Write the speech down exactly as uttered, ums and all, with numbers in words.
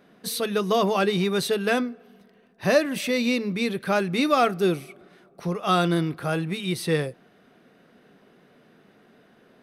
sallallahu aleyhi ve sellem, her şeyin bir kalbi vardır. Kur'an'ın kalbi ise